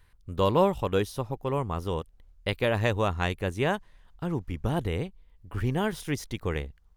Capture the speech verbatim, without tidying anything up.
দলৰ সদস্যসকলৰ মাজত একেৰাহে হোৱা হাই-কাজিয়া আৰু বিবাদে ঘৃণাৰ সৃষ্টি কৰে